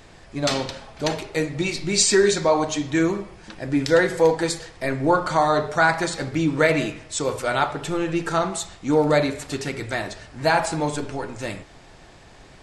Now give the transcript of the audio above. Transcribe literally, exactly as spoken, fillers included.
You know, don't and be be serious about what you do, and be very focused, and work hard, practice, and be ready. So if an opportunity comes, you're ready to take advantage. That's the most important thing.